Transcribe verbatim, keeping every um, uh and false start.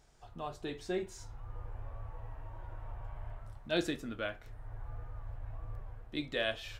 Nice deep seats. No seats in the back. Big dash.